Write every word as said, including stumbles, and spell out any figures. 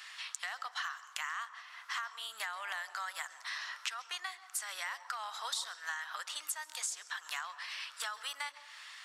有一個棚架，下面有兩個人，左邊呢就有一個好純良好天真嘅小朋友，右邊呢